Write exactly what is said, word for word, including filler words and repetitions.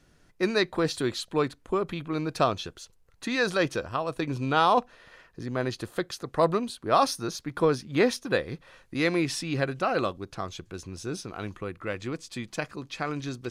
in their quest to exploit poor people in the townships. Two years later, how are things now? Has he managed to fix the problems? We asked this because yesterday the M E C had a dialogue with township businesses and unemployed graduates to tackle challenges